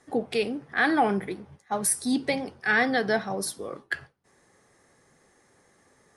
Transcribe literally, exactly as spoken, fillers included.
cooking and laundry, housekeeping and other housework.